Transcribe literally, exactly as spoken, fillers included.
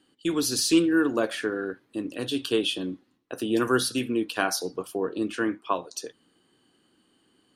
He was a senior lecturer in education at the University of Newcastle before entering politics.